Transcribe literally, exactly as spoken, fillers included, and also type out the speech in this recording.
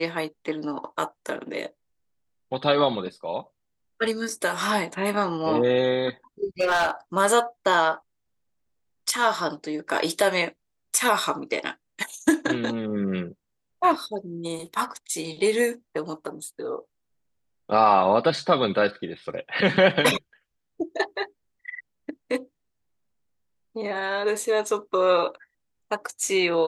入ってるのあったので、もう台湾もですか？ありました。はい。台湾も、ええが混ざったチャーハンというか、炒め、チャーハンみたいな。ー、うん。チャーハンにパクチー入れるって思ったんですけど、ああ、私多分大好きです、それ。いやー、私はちょっとパクチー